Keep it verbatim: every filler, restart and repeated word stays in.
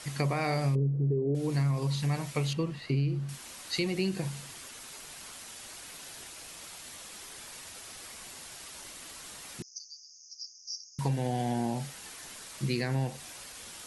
Capaz de una o dos semanas para el sur, sí, sí me tinca. Como, digamos,